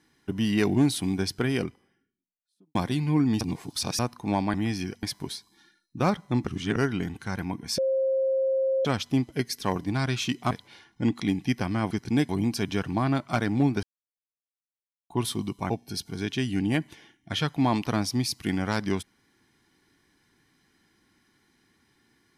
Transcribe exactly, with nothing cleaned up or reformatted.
vorbi eu însumi despre el. Submarinul mi nu fusasat, cum am mai spus, dar împrejurările în care mă găsesc, în același timp extraordinare și are, în clintita mea cât nevoință germană are mult de cursul după optsprezece iunie, așa cum am transmis prin radio